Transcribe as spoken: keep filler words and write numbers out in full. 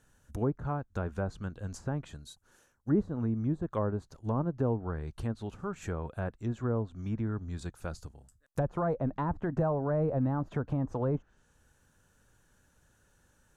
Boycott, divestment, and sanctions. Recently, music artist Lana Del Rey canceled her show at Israel's Meteor Music Festival. That's right, and after Del Rey announced her cancellation,